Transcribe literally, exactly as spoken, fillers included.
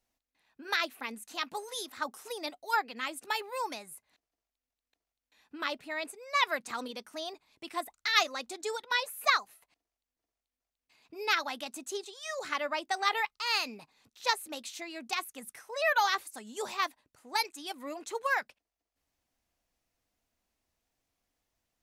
My friends can't believe how clean and organized my room is. My parents never tell me to clean because I like to do it myself. Now I get to teach you how to write the letter N. Just make sure your desk is cleared off so you have plenty of room to work.